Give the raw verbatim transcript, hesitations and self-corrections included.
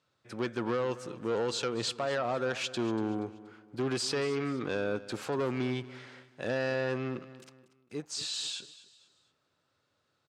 with the world will also inspire others to do the same, uh, to follow me. And it's